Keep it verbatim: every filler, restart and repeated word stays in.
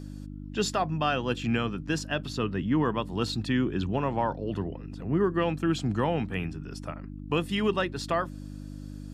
Just stopping by to let you know that this episode that you are about to listen to is one of our older ones, and we were going through some growing pains at this time. But if you would like to start